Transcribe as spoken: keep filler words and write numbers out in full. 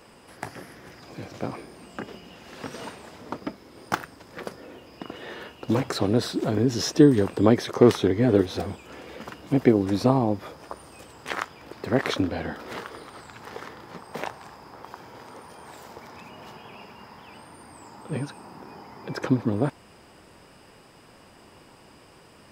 About. The mics on this, I mean, this is stereo, but the mics are closer together, so I might be able to resolve the direction better. I think it's, it's coming from the left.